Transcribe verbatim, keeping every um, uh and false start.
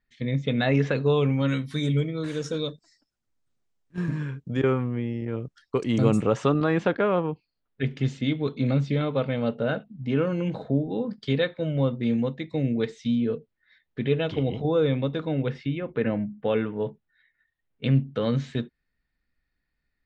Diferencia, nadie sacó, hermano. Fui el único que lo sacó. Dios mío. Co- Y con Man- razón nadie sacaba, po. Es que sí, pues, y más encima para rematar, dieron un jugo que era como de mote con huesillo. Pero era como ¿Qué? jugo de mote con huesillo, pero en polvo. Entonces,